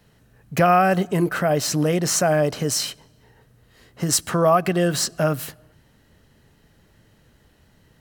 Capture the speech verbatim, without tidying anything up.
God in Christ laid aside his, his prerogatives of